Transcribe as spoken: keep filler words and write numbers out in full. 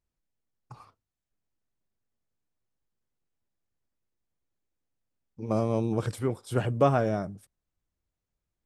ما ما ما كنتش ما كنتش بحبها يعني.